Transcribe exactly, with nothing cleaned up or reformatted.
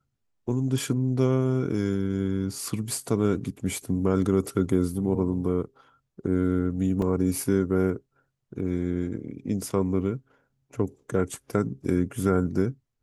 Onun dışında e, Sırbistan'a gitmiştim. Belgrad'ı gezdim. Oranın da e, mimarisi ve e, insanları çok gerçekten e, güzeldi.